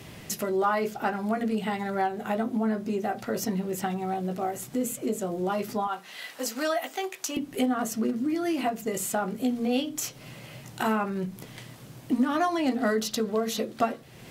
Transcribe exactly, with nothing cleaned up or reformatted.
For life, I don't want to be hanging around. I don't want to be that person who was hanging around the bars. This is a lifelong. It's really, I think deep in us, we really have this um, innate, um, not only an urge to worship, but